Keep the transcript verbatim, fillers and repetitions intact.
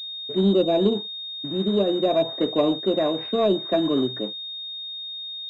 Egingo balu, dirua irabazteko aukera osoa izango luke.